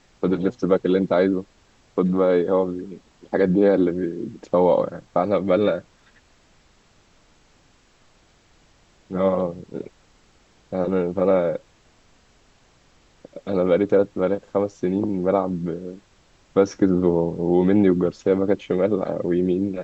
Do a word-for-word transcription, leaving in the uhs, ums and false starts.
خد الليفت باك اللي انت عايزه. خد بقى ايه، هو بي... الحاجات دي هي اللي بي- بتفوقه يعني، فاحنا بقالنا. اه. انا فانا انا بقالي تلات بقالي خمس سنين بلعب باسكت و- ومني وجارسيا باكات شمال ويمين.